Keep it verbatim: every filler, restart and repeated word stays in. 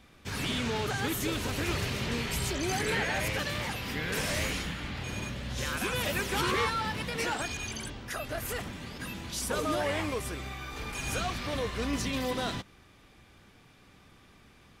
ビームを集中させる。口には流し込め。やらせるか。目を上げてみろ。ここす。貴様を援護する。ザフトの軍人をな。